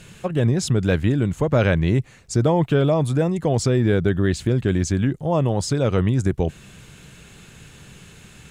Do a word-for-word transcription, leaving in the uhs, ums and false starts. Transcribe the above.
organisme de la ville une fois par année. C'est donc lors du dernier conseil de Gracefield que les élus ont annoncé la remise des pourboires.